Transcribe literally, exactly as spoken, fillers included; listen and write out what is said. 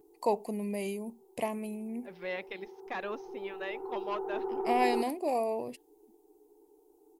coco no meio, pra mim. Vem aqueles carocinhos, né? Incomodando. Ah, eu não gosto.